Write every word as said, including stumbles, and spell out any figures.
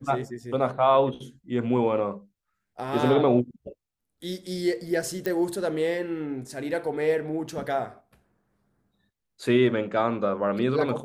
Sí, sí, sí. Suena house y es muy bueno. Y eso es lo que Ah, me gusta. y, y, y así te gusta también salir a comer mucho acá. Sí, me encanta. Para mí eso es lo La, co- mejor.